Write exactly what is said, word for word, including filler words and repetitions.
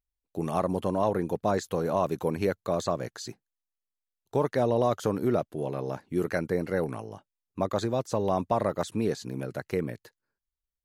kun armoton aurinko paistoi aavikon hiekkaa saveksi. Korkealla laakson yläpuolella, jyrkänteen reunalla, makasi vatsallaan parrakas mies nimeltä Kemet.